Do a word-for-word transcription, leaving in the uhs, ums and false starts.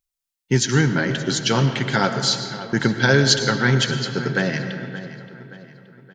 His roommate was John Kakavas, who composed arrangements for the band.